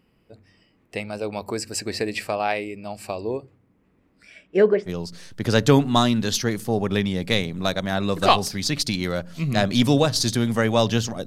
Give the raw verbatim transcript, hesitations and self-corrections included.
Tem mais alguma coisa que você gostaria de falar e não falou? Eu gostaria. Because I don't mind a straightforward linear game. Like, I mean, I love the whole three sixty era. Mm-hmm. Um, Evil West is doing very well just right.